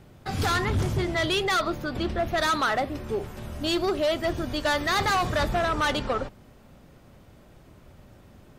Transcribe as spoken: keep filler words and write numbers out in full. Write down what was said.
Channel ಹೆಸರಿನಲ್ಲಿ ನಾವು ಸುದ್ದಿ ಪ್ರಸಾರ ಮಾಡಬೇಕು. ನೀವು ಹೇಳಿದ ಸುದ್ದಿಗಳನ್ನ ನಾವು ಪ್ರಸಾರ ಮಾಡಿಕೊಡು